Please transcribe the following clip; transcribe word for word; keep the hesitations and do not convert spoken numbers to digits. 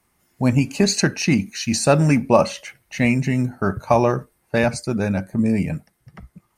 When he kissed her cheek she suddenly blushed, changing her colour faster than a chameleon.